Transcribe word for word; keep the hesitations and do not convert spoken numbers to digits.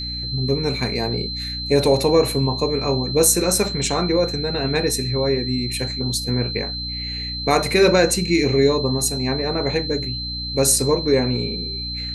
من ضمن الح... يعني هي تعتبر في المقام الأول، بس للأسف مش عندي وقت إن أنا أمارس الهواية دي بشكل مستمر يعني. بعد كده بقى تيجي الرياضة مثلا، يعني أنا بحب أجري، بس برضو يعني